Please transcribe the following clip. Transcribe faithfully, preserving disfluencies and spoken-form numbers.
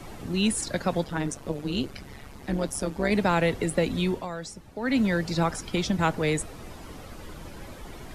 at least a couple times a week. And what's so great about it is that you are supporting your detoxification pathways